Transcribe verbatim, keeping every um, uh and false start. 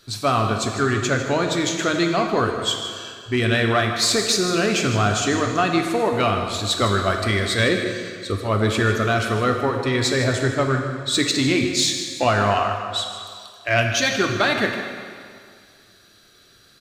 is found at security checkpoints is trending upwards. B N A ranked sixth in the nation last year with ninety-four guns discovered by T S A. So far this year at the Nashville Airport, T S A has recovered sixty-eight firearms. And check your bank account.